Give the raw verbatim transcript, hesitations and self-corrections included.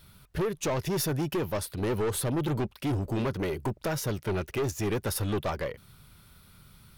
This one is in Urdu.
پھر چوتھی صدی کے وسط میں وہ سمدر گپت کی حکومت میں گپتا سلطنت کے زیر تسلط آ گئے۔